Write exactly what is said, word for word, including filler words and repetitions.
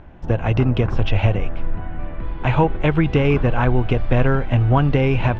that I didn't get such a headache. I hope every day that I will get better and one day have